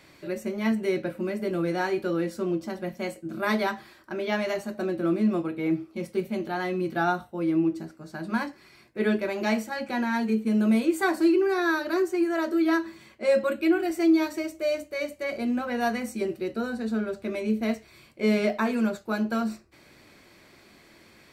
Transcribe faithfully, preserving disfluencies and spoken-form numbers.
Reseñas de perfumes de novedad y todo eso muchas veces raya. A mí ya me da exactamente lo mismo porque estoy centrada en mi trabajo y en muchas cosas más. Pero el que vengáis al canal diciéndome, Isa, soy una gran seguidora tuya, eh, ¿por qué no reseñas este, este, este en novedades? Y entre todos esos los que me dices, eh, hay unos cuantos